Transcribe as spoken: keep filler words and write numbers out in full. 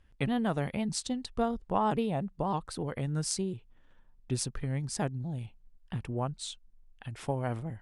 In another instant, both body and box were in the sea, disappearing suddenly, at once and forever.